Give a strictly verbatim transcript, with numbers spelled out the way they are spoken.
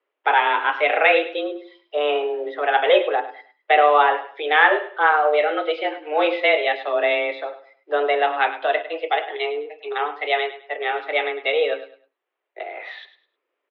para hacer rating en, sobre la película. Pero al final uh, hubieron noticias muy serias sobre eso, donde los actores principales también terminaron seriamente, terminaron seriamente heridos. Es